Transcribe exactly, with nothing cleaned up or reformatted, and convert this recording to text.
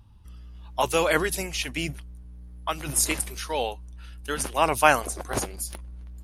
Although everything should be under the state's control, there is a lot of violence in prisons.